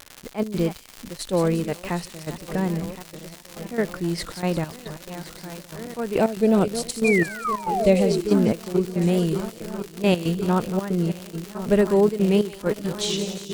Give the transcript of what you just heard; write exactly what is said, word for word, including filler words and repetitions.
It ended the story that Castor had begun, and Heracles cried out, "For the Argonauts too, there has been a golden maid, nay, not one, but a golden maid for each."